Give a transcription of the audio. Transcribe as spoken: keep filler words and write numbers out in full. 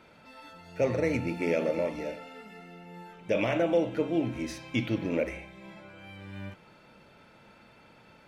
Que el rei digué a la noia: «Demana'm el que vulguis i t'ho donaré».